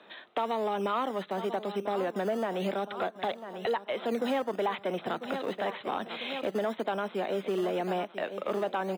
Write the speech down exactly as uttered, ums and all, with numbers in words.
tavallaan mä arvostan sitä tosi paljon, että me mennään niihin ratka... tai se on niin kuin helpompi lähteä niistä ratkaisuista, eikö vaan? Että me nostetaan asia esille ja me ruvetaan niin